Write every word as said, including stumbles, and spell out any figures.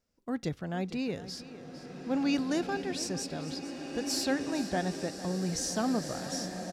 or different ideas. When we live under systems that certainly benefit only some of us,